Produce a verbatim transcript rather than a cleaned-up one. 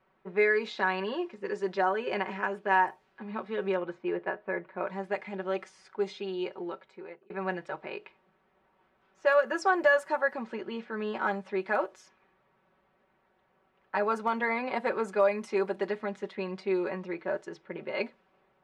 very shiny because it is a jelly, and it has that, I mean, hopefully you'll be able to see with that third coat, it has that kind of like squishy look to it, even when it's opaque. So this one does cover completely for me on three coats. I was wondering if it was going to, but the difference between two and three coats is pretty big.